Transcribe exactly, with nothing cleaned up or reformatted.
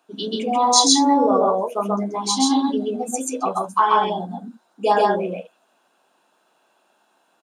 International Law from the National University of Ireland, Galway.